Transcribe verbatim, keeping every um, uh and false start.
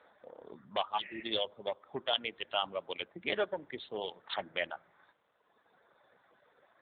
বাহাদুরি অথবা ফুটানি যেটা আমরা বলে থাকি এরকম কিছু থাকবে না।